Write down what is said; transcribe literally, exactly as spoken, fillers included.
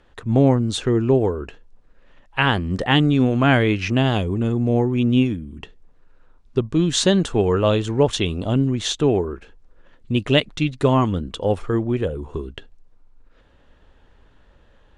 mourns her lord, and annual marriage now no more renewed. The Boo Centaur lies rotting unrestored, neglected garment of her widowhood.